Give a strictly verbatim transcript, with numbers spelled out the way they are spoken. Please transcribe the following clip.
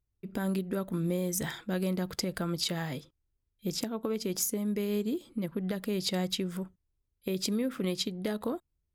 bipangiddwa ku mmeeza bagenda kuteeka mu caayi. Ekyakakobe kye kisembeeri ne kuddako ekya kivu. Ekimyufu ne kiddako